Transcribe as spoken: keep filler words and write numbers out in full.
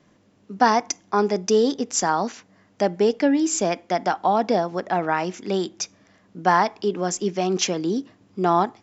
but on the day itself, the bakery said that the order would arrive late, but it was eventually not